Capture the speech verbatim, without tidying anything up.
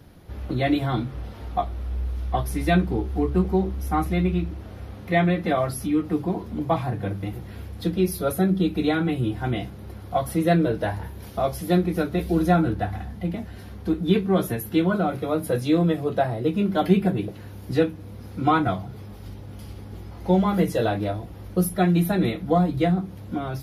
यानी हम ऑक्सीजन को ओ टू को सांस लेने की क्रिया में लेते हैं और सी ओ टू को बाहर करते हैं। चूंकि श्वसन की क्रिया में ही हमें ऑक्सीजन मिलता है, ऑक्सीजन के चलते ऊर्जा मिलता है, ठीक है। तो ये प्रोसेस केवल और केवल सजीवों में होता है, लेकिन कभी कभी जब मानव कोमा में चला गया हो, उस कंडीशन में वह यह